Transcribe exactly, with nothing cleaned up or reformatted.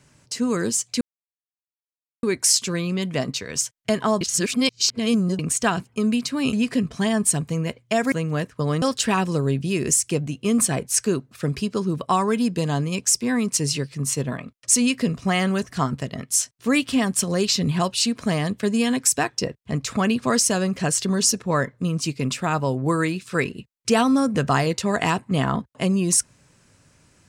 tours to extreme adventures, and all the stuff in between. You can plan something that everything with will enjoy. Traveler reviews give the inside scoop from people who've already been on the experiences you're considering, so you can plan with confidence. Free cancellation helps you plan for the unexpected, and twenty-four seven customer support means you can travel worry-free. Download the Viator app now and use